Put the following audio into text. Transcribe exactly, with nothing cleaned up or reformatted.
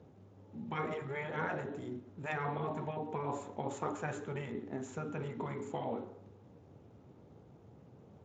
But in reality, there are multiple paths of success today and certainly going forward.